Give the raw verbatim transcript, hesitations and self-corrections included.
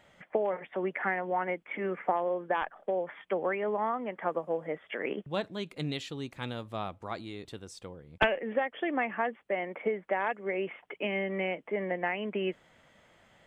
four, so we kind of wanted to follow that whole story along and tell the whole history. What, like, initially kind of uh, brought you to the story? Uh, it was actually my husband. His dad raced in it in the nineties.